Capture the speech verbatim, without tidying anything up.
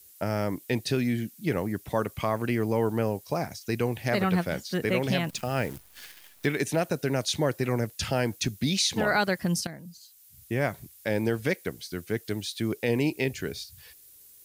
um, until you, you know, you're part of poverty or lower middle class. They don't have they don't a defense. Have, they, they don't can't. have time. It's not that they're not smart. They don't have time to be smart. There are other concerns. Yeah. And they're victims. They're victims to any interest.